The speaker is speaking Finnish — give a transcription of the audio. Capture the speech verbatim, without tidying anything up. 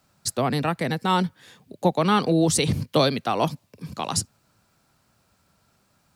niin rakennetaan kokonaan uusi toimitalo Kalas.